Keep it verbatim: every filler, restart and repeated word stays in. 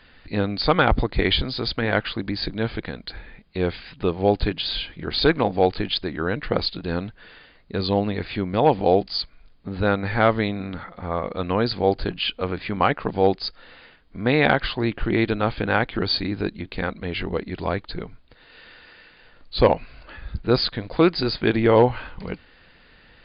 In some applications, this may actually be significant. If the voltage, your signal voltage that you're interested in, is only a few millivolts, then having uh, a noise voltage of a few microvolts may actually create enough inaccuracy that you can't measure what you'd like to. So, this concludes this video.